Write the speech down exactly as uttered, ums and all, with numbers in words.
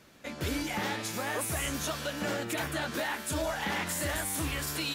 Revenge of the Nerds got that backdoor access. Sweetest